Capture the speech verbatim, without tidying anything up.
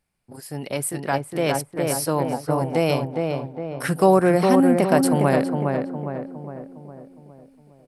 무슨 에스 라떼 에스프레소 뭐 그런데 그거를 하는 데가 정말 정말 정말